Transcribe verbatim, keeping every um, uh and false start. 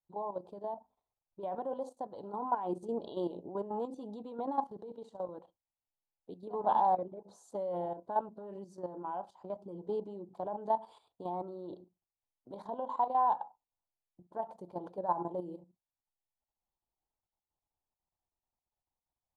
وكده بيعملوا لسه بان هم عايزين ايه وان انتي تجيبي منها في البيبي شاور. بيجيبوا بقى لبس، بامبرز، معرفش حاجات للبيبي والكلام ده. يعني بيخلوا الحاجة براكتيكال كده، عملية.